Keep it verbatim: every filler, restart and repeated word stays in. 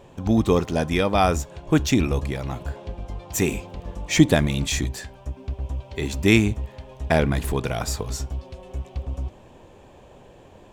Bútort ledi a váz, hogy csillogjanak. C. Süteményt süt. És D. Elmegy fodrászhoz.